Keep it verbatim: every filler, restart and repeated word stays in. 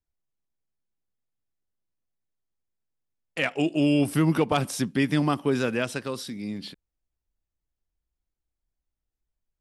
É, o, o filme que eu participei tem uma coisa dessa que é o seguinte.